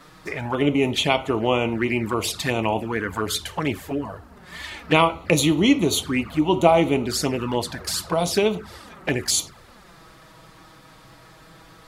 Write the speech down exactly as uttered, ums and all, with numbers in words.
And we're going to be in chapter one, reading verse ten all the way to verse twenty-four. Now, as you read this week, you will dive into some of the most expressive and expressive